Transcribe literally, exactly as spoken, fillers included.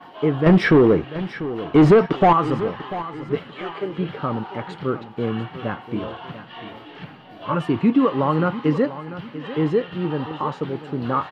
Eventually, Eventually, is it plausible, is it plausible that you can become an expert in that field? Honestly, if you do it long enough, is it, is it even possible to not